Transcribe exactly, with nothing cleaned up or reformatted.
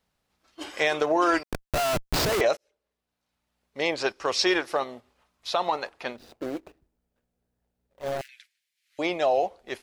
And the word uh, saith means it proceeded from someone that can speak. And we know, if